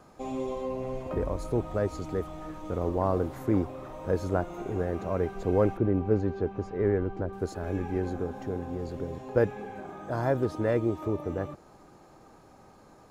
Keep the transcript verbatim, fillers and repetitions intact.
There are still places left that are wild and free, places like in the Antarctic. So one could envisage that this area looked like this one hundred years ago, two hundred years ago. But I have this nagging thought in the back